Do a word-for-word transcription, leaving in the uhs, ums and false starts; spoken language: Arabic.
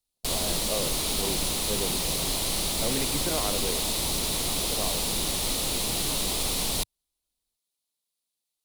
اه اه كويس، حلوة جدا. او من الجزيرة العربية، الجزيرة العربية.